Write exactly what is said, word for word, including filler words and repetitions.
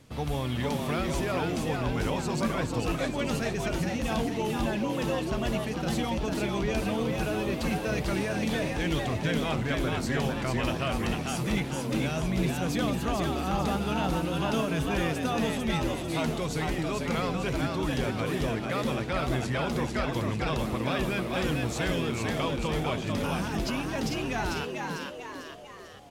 Como en Lyon, Francia, hubo numerosos arrestos. En Buenos Aires, Argentina, hubo una numerosa manifestación contra el gobierno ultraderechista de Javier Milei. En otros temas reapareció Kamala Harris. Dijo, la administración Trump ha abandonado los valores de Estados Unidos. Acto seguido, Trump destituye al marido de Kamala Harris y a otros cargos nombrados por Biden en el Museo del Holocausto de Washington. ¡Ah, chinga, chinga!